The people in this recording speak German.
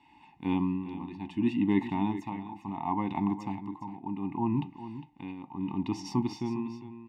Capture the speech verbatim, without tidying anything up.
Ähm, weil ich natürlich eBay Kleinanzeigen auch von der Arbeit angezeigt bekomme und, und, und. Äh, und, und das ist so ein bisschen